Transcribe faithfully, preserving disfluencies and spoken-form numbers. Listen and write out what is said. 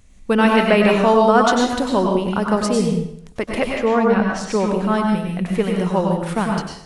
When I had made a hole large enough to hold me, I got in, but kept drawing out the straw behind me and filling the hole in front.